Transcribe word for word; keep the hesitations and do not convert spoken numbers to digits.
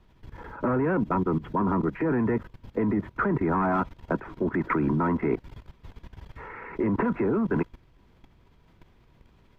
Earlier, London's one hundred share index ended twenty higher at forty-three ninety. In Tokyo, the